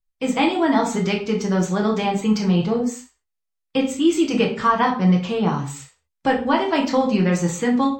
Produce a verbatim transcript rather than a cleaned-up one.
Is anyone else addicted to those little dancing tomatoes? It's easy to get caught up in the chaos. But what if I told you there's a simple,